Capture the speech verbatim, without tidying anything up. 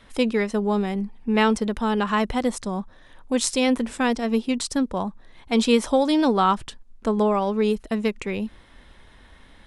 figure of a woman mounted upon a high pedestal, which stands in front of a huge temple, and she is holding aloft the laurel wreath of victory.